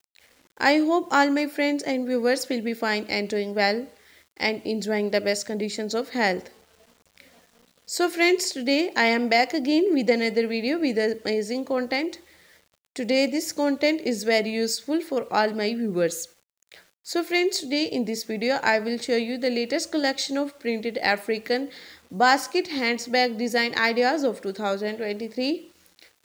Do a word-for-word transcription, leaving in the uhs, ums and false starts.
I hope all my friends and viewers will be fine and doing well and enjoying the best conditions of health. So friends, today I am back again with another video with amazing content. Today this content is very useful for all my viewers. So friends, today in this video I will show you the latest collection of printed African basket handbag design ideas of two thousand twenty-three.